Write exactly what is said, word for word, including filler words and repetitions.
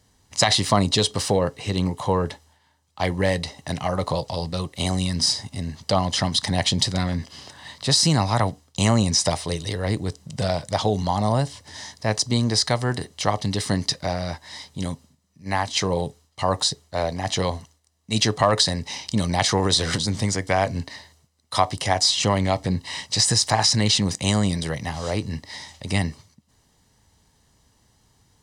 It's actually funny, just before hitting record, I read an article all about aliens and Donald Trump's connection to them, and just seen a lot of alien stuff lately, right? With the the whole monolith that's being discovered, dropped in different, uh, you know, natural parks, uh, natural nature parks, and you know, natural reserves and things like that, and copycats showing up, and just this fascination with aliens right now, right? And again,